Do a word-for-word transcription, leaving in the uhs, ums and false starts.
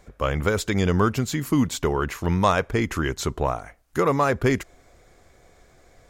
by investing in emergency food storage from My Patriot Supply. Go to My Patriot.